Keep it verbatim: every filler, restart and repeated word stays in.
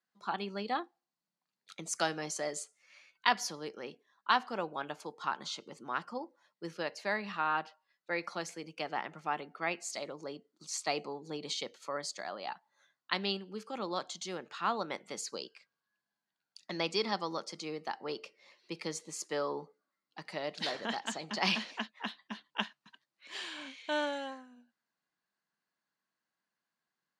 party leader? And ScoMo says, absolutely. I've got a wonderful partnership with Michael. We've worked very hard, very closely together and provided great stable leadership for Australia. I mean, we've got a lot to do in Parliament this week. And they did have a lot to do that week because the spill occurred later that same day.